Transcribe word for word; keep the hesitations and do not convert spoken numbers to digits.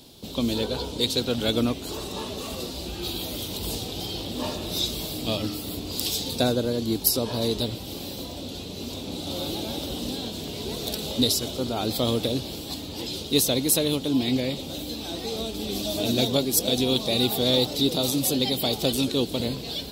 को मिलेगा, देख सकते हो ड्रैगन ओक और तरह तरह का गिफ्ट शॉप है इधर, देख सकते हो द अल्फा होटल। ये सारे के सारे होटल महंगा है, लगभग इसका जो टैरिफ है थ्री थाउजेंड से लेकर फाइव थाउजेंड के ऊपर है।